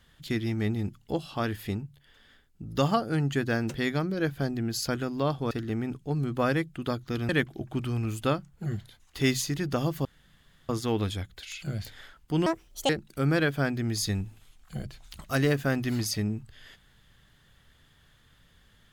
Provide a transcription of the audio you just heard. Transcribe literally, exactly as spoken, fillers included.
kerimenin o harfin daha önceden Peygamber Efendimiz sallallahu aleyhi ve sellemin o mübarek dudaklarını okuduğunuzda evet. tesiri daha fazla olacaktır. Evet. Bunu işte Ömer Efendimizin, evet. Ali Efendimizin,